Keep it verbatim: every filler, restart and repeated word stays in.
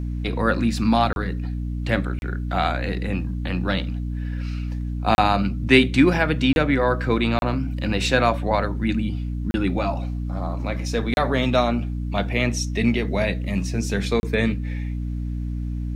or at least moderate temperature uh, and, and rain. Um, they do have a D W R coating on them, and they shed off water really, really well. Um, like I said, we got rained on. My pants didn't get wet, and since they're so thin,